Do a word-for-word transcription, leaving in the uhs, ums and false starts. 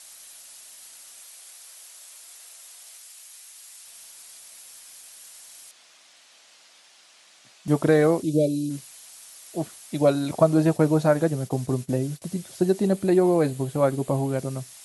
Yo creo, igual, uf, igual cuando ese juego salga, yo me compro un Play. ¿Usted ti- usted ya tiene Play o Xbox o algo para jugar o no?